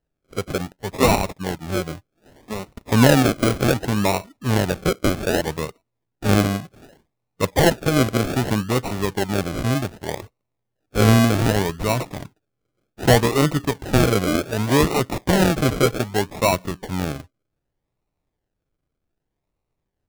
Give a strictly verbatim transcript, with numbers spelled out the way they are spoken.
And then there's mentioned about, you know, the fitness part of it. And the top thing is there's different glitches that they've never seen before. And there's more adjustment. So the intricate planning, and really experience is such a big factor to me.